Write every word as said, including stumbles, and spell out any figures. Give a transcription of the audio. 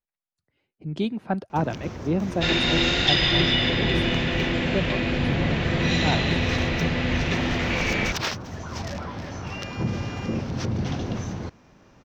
Hingegen fand Adamek während seiner Zeit in Frankreich in der Nordfront